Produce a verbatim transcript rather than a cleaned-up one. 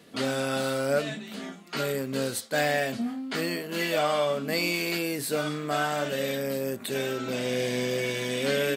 人they understand you need somebody to live.